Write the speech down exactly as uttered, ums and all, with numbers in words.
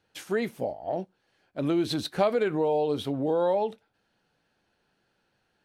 free fall and lose its coveted role as the world